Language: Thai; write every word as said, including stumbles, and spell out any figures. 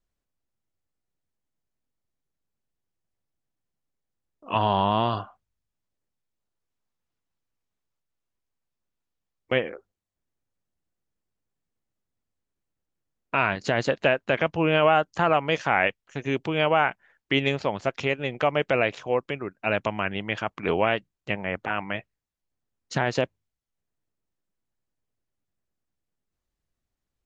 อ๋อไม่อ่าใช่ใช่แต่แต่ก็พูดง่ายๆว่าถ้าเราไม่ขายก็คือพูดง่ายๆว่าปีหนึ่งส่งสักเคสหนึ่งก็ไม่เป็นไรโค้ดไม่หลุดอะไรประมาณนี้ไหมครับหรือว่ายังไงบ้างไหมใช่ใช่